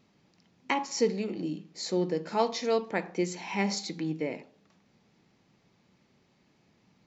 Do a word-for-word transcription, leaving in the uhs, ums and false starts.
Absolutely, so the cultural practice has to be there.